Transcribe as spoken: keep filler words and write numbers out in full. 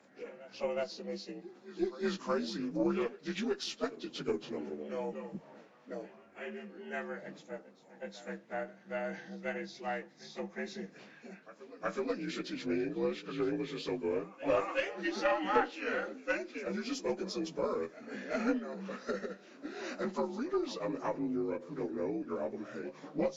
Yeah, so that's amazing. It is crazy. Did you expect it to go to number one? No, no, no. I never expect expect that. That that is like so crazy. I feel like you should teach me English because your English is so good. Well, thank you so much. Yeah, thank you. And you've just spoken since birth. I know. And for readers um, out in Europe who don't know your album, Hey, what